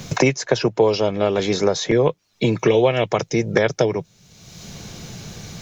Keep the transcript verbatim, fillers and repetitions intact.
Els partits que s'oposen la legislació inclouen el Partit Verd Europeu.